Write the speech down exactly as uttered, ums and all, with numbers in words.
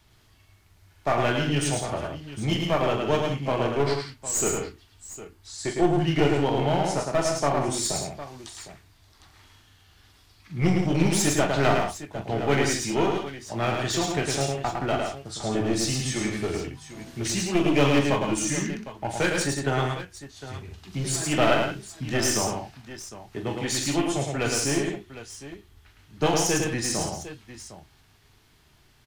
par la ligne centrale, ni par la droite ni par la gauche seule. C'est obligatoirement, ça passe par le centre. Nous, pour nous, c'est à plat. Quand on voit les styrores, on a l'impression qu'elles sont à plat, parce qu'on les dessine sur une feuille. Mais si vous le regardez par-dessus, en fait, c'est un, une spirale qui descend. Et donc les styrores sont placés dans cette descente.